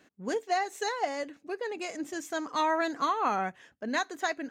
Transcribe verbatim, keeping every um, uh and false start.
with that said, we're going to get into some R and R, but not the type of